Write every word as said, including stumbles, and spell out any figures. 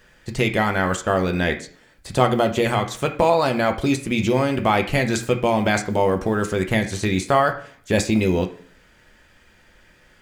to take on our Scarlet Knights. To talk about Jayhawks football, I'm now pleased to be joined by Kansas football and basketball reporter for the Kansas City Star, Jesse Newell.